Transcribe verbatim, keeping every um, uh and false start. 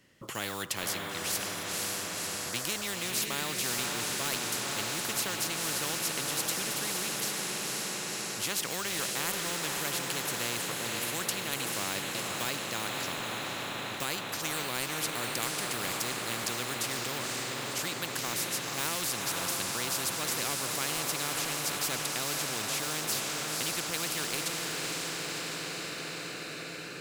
prioritizing yourself. Begin your new smile journey with Byte, and you can start seeing results in just two to three weeks. Just order your at-home impression kit today for only fourteen ninety-five at Byte dot com. Byte clear liners are doctor-directed and delivered to your door. Treatment costs thousands less than braces, plus they offer financing options, accept eligible insurance, and you can pay with your agent.